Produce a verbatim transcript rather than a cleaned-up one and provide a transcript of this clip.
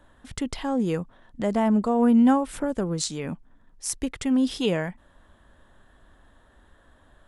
to tell you that I am going no further with you. Speak to me here.